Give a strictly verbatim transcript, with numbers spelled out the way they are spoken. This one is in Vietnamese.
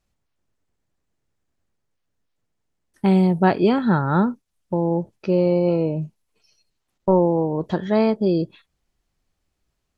À vậy á hả? Ok. Ồ, thật ra thì